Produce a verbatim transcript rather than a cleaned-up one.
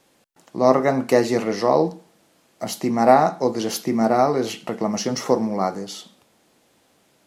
L'òrgan que hagi resolt estimarà o desestimarà les reclamacions formulades.